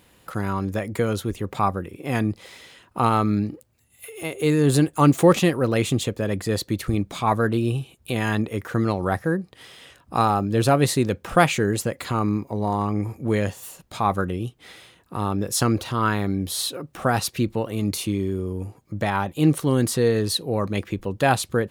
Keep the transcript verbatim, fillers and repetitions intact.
background that goes with your poverty. And um, it, there's an unfortunate relationship that exists between poverty and a criminal record. Um, there's obviously the pressures that come along with poverty um, that sometimes press people into bad influences or make people desperate.